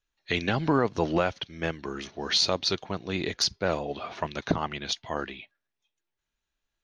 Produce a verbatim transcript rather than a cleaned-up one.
A number of the Left members were subsequently expelled from the Communist Party.